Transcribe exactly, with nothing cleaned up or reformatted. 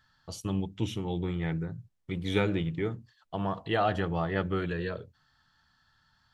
Aslında mutlusun olduğun yerde ve güzel de gidiyor. Ama ya acaba ya böyle ya